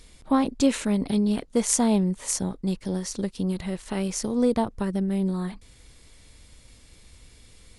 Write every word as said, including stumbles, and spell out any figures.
Quite different and yet the same, thought Nicholas, looking at her face all lit up by the moonlight.